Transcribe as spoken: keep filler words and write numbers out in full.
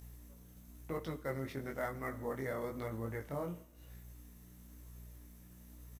total conviction that I am not body, I was not body at all.